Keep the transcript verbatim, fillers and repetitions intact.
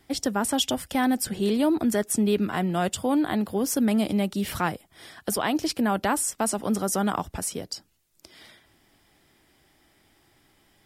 echte Wasserstoffkerne zu Helium und setzen neben einem Neutron eine große Menge Energie frei. Also eigentlich genau das, was auf unserer Sonne auch passiert.